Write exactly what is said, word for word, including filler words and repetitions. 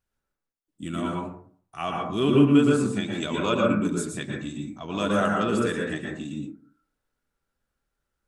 You know, I will do business in Kankakee. I would love to do business in Kankakee. I would love to have real estate in Kankakee.